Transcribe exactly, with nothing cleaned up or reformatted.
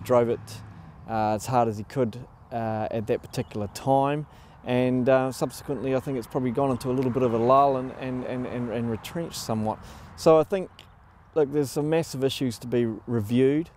Drove it uh, as hard as he could uh, at that particular time, and uh, subsequently I think it's probably gone into a little bit of a lull and, and, and, and, and retrenched somewhat. So I think, look, there's some massive issues to be reviewed.